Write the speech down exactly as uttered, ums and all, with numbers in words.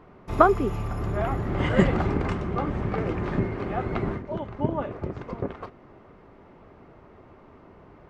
Bumpy. Yeah, great. Bump's great. Yep. Oh boy.